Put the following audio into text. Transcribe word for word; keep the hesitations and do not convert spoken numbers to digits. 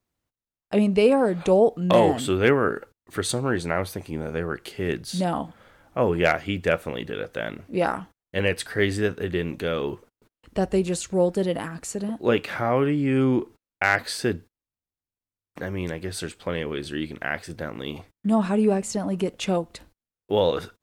I mean, they are adult men. Oh, so they were, for some reason, I was thinking that they were kids. No. Oh, yeah, he definitely did it then. Yeah. And it's crazy that they didn't go. That they just rolled it in accident? Like, how do you accident... I mean, I guess there's plenty of ways where you can accidentally... No, how do you accidentally get choked? Well,